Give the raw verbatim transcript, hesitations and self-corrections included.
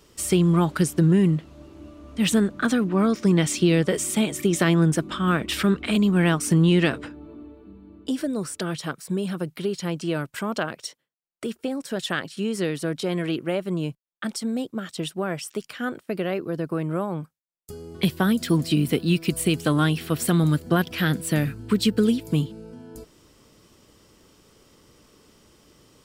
same rock as the moon. There's an otherworldliness here that sets these islands apart from anywhere else in Europe. Even though startups may have a great idea or product, they fail to attract users or generate revenue, and to make matters worse, they can't figure out where they're going wrong. If I told you that you could save the life of someone with blood cancer, would you believe me?